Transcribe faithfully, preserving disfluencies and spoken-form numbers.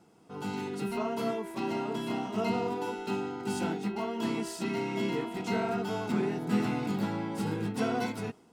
So follow, follow, follow the signs you only see if you travel with me.